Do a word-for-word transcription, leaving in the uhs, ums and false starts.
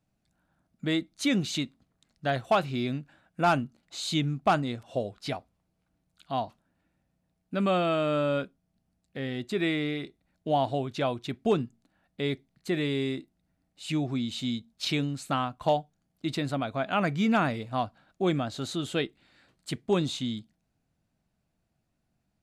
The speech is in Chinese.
要正式来发行咱新版的护照哦。那么，诶，这个换护照一本，诶，这个收费是千三块，一千三百块。咱来囡仔的哈，未满十四岁，一本是